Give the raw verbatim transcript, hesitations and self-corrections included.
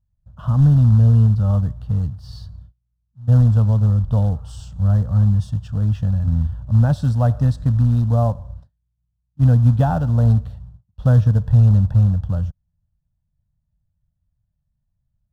how many millions of other kids, millions of other adults, right, are in this situation? And mm. a message like this could be, well, you know, you got to link pleasure to pain and pain to pleasure.